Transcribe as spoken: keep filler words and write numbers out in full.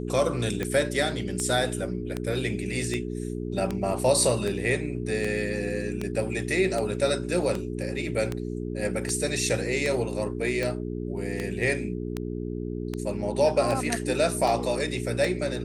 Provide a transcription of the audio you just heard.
القرن اللي فات، يعني من ساعة لما الاحتلال الإنجليزي لما فصل الهند آه، لدولتين أو لثلاث دول تقريبا، آه، باكستان الشرقية والغربية والهند. فالموضوع بقى اه فيه بس اختلاف عقائدي، فدايما